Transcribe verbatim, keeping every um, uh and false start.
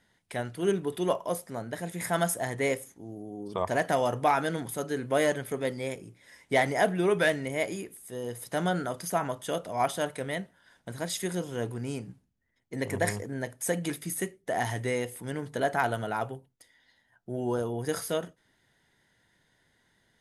كان طول البطولة أصلا دخل فيه خمس أهداف، صح. وثلاثة وأربعة منهم قصاد البايرن في ربع النهائي. يعني قبل ربع النهائي في في تمن أو تسع ماتشات أو عشرة كمان ما دخلش فيه غير جونين. إنك تدخل، مهم. إنك تسجل فيه ست أهداف ومنهم ثلاثة على ملعبه و... وتخسر.